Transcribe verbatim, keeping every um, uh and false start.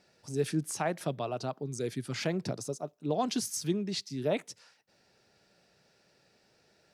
sehr viel Zeit verballert habe und sehr viel verschenkt hat. Das heißt, Launches zwingen dich direkt